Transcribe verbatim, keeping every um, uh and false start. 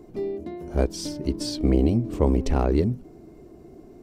That's its meaning from Italian.